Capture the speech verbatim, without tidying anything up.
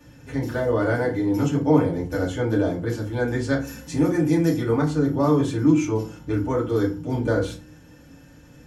Dejen claro, Arana, que no se opone a la instalación de la empresa finlandesa, sino que entiende que lo más adecuado es el uso del puerto de Puntas